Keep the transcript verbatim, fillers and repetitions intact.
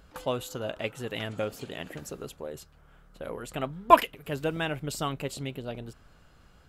close to the exit and both to the entrance of this place. So we're just going to book it, because it doesn't matter if Miss Song catches me, because I can just